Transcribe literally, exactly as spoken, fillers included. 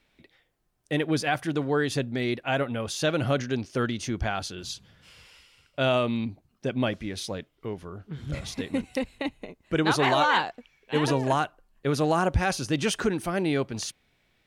And it was after the Warriors had made, I don't know, seven hundred thirty-two passes. Um, that might be a slight over uh, statement, but it was a lot. lot. It was a lot. It was a lot of passes. They just couldn't find any open space.